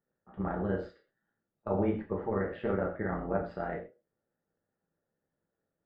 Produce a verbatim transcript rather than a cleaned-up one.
to my list a week before it showed up here on the website.